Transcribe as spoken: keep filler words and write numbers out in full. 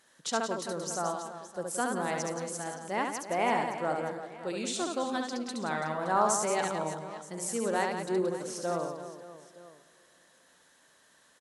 chuckled to himself, but Sunrise only said, "That's bad, brother, but you shall go hunting tomorrow, and I'll stay at home and see what I can do with the stove."